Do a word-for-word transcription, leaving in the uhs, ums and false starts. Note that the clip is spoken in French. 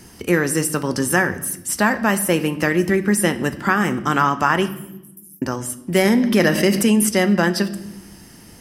Irresistible desserts. Start by saving thirty-three percent with Prime on all body candles. Then get a fifteen stem bunch of